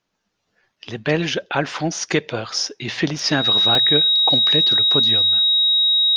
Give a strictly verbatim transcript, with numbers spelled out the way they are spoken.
Les Belges Alfons Schepers et Félicien Vervaeke complètent le podium.